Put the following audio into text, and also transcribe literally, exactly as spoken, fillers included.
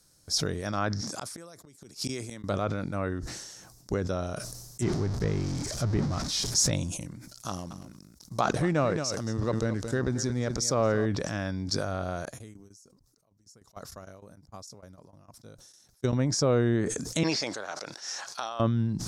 three, and I I feel like we could hear him, but I don't know whether it would be a bit much seeing him. Um, but who knows? Who knows? I mean, we've got Bernard Cribbins in the episode, and uh, he was obviously quite frail and passed away not long after filming, so anything could happen. Um,